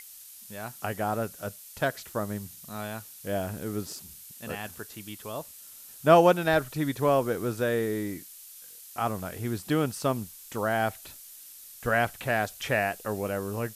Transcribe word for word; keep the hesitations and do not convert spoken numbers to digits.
Yeah. I got a, a text from him. Oh, yeah? Yeah, it was... An uh, ad for T B twelve? No, it wasn't an ad for T B twelve. It was a... I don't know. He was doing some draft... draft cast chat or whatever. Like,